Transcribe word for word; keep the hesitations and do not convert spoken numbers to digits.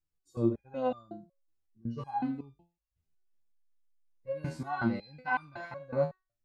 فكده بنشوف عنده في ناس. يعني انت عندك حد بس